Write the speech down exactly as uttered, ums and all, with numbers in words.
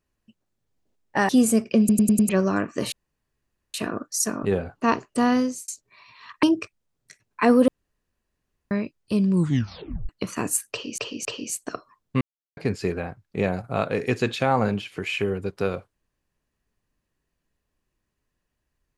uh, he's like, in a lot of the show. So Yeah. that does, I think I would in movies if that's the case case case though. Mm, I can see that. Yeah. Uh, it- it's a challenge for sure that the